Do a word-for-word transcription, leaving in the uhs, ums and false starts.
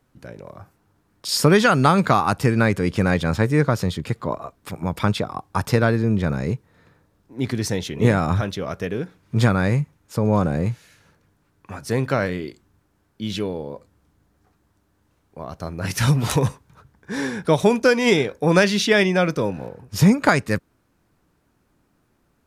みたいのは。それじゃなんか当てれないといけないじゃん。斉藤隆選手結構、まあ、パンチ当てられるんじゃない？ミクル選手にパンチを当てるじゃない？そう思わない？まあ、前回以上は当たんないと思う本当に同じ試合になると思う。前回って